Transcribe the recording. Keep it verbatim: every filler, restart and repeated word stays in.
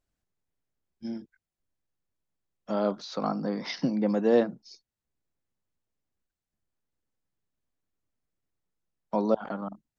مم. اه بالصلاة على النبي جمدان. والله حلو.